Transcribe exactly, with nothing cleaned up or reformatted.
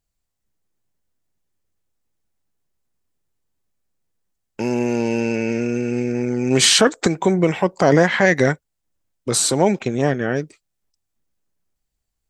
مم، مش شرط نكون بنحط عليها حاجة، بس ممكن يعني عادي.